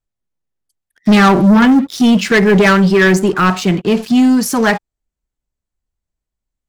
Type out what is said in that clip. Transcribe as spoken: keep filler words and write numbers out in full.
Now, one key trigger down here is the option. If you select